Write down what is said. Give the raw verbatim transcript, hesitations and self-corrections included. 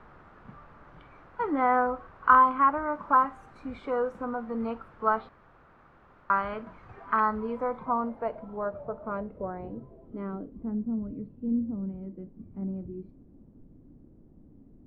Hello, I had a request to show some of the N Y X blush side, and these are tones that could work for contouring. Now, it depends on what your skin tone is, if any of these